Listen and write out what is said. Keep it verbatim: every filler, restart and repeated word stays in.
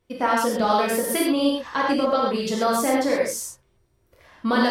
one thousand dollars sa Sydney at iba pang regional centers.